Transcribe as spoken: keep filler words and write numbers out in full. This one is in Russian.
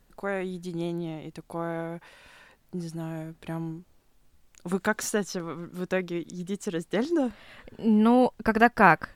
такое единение и такое, не знаю, прям... Вы как, кстати, в итоге едите раздельно? Ну, когда как.